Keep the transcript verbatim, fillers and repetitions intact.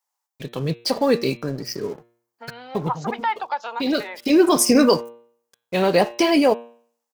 るとめっちゃ吠えていくんですよ。うーん、遊びたいとかじゃな死ぬくて死ぬぞ死ぬぞ。いやなんかやってやるよ